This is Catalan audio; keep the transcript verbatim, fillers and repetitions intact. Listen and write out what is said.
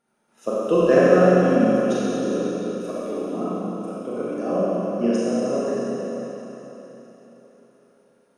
Factor terra i infraestructura, factor humà, factor capital i estat de la tenda.